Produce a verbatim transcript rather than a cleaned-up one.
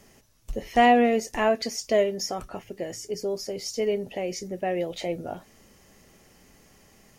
The pharaoh's outer stone sarcophagus is also still in place in the burial chamber.